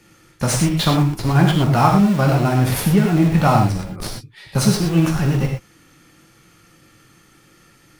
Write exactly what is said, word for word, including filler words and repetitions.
Das liegt schon zum einen schon mal daran, weil alleine vier an den Pedalen sein müssen. Das ist übrigens eine der